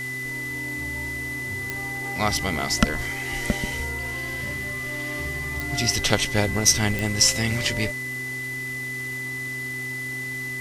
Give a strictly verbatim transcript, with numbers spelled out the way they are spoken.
Lost my mouse there. Let's use the touchpad when it's time to end this thing, which would be a